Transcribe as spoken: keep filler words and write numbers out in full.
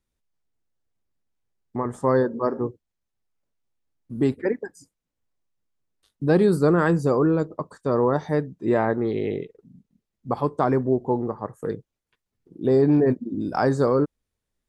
مالفايد برضو. بيكاري بس. داريوس ده انا عايز اقول لك اكتر واحد يعني بحط عليه بوكونج حرفيا. لان ال- عايز اقول